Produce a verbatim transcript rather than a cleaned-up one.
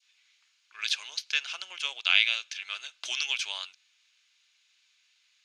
원래 젊었을 때는 하는 걸 좋아하고 나이가 들면은 보는 걸 좋아하는